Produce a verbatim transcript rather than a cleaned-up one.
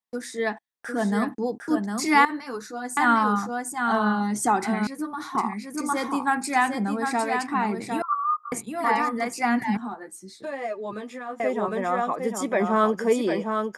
就是可能不可能治安没有说像没有说像呃小城市这么好，城市这些地方治安可能会稍微差一点。因为我知道你在治安挺好的，其实对我们治安非常非常好，就基本上可以